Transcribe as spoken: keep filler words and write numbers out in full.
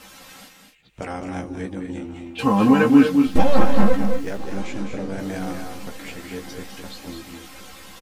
správné uvědomění. Jak v našem pravém já, tak všech věcech časných.